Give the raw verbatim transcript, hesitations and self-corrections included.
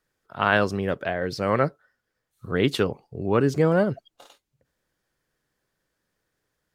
Isles meet up Arizona. Rachel, what is going on?